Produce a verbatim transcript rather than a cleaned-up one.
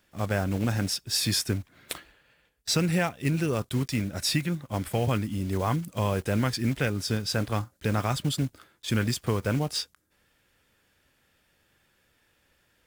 at være nogle af hans sidste. Sådan her indleder du din artikel om forholdene i NEOAM og Danmarks indblandelse, Sandra Blenner Rasmussen, journalist på Danwatch.